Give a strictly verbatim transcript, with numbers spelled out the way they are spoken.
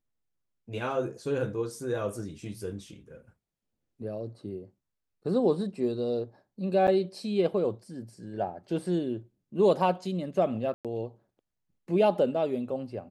你要，所以很多是要自己去争取的。了解。可是我是觉得应该企业会有自知啦，就是如果他今年赚比较多，不要等到员工奖